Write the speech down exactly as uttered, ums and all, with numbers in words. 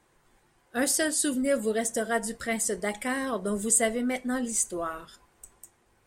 Un seul souvenir vous restera du prince Dakkar dont vous savez maintenant l'histoire.